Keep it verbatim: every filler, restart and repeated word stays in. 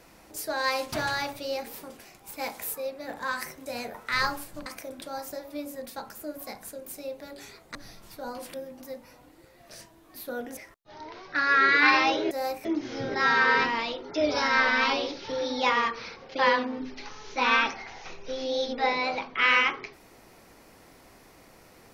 zwei, drei, vier, fünf, sechs, sieben, acht, neun, elf, achtundzwanzig, vierundzwanzig, sechsundsiebzig, zwölf, zwanzig. eins, zwei, drei, vier, fünf, sechs, sieben, acht.